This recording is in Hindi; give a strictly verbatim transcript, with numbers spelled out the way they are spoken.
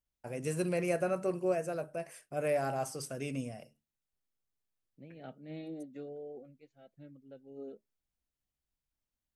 आ गए। जिस दिन मैं नहीं आता ना तो उनको ऐसा लगता है अरे यार आज तो सर ही नहीं आए। नहीं, आपने जो उनके साथ में मतलब